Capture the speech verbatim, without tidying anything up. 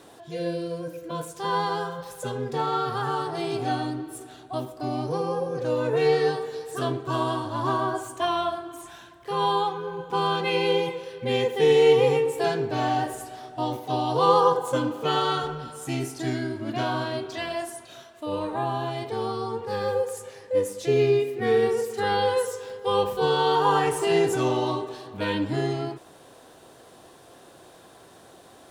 Youth must have some dalliance of good or ill, some pastimes. Company, methinks, and best of thoughts and fancies to digest. For idleness is chief mistress of vices all, then who